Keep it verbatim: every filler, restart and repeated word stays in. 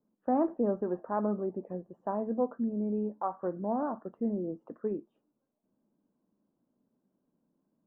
Franz feels it was probably because the sizable community offered more opportunities to preach.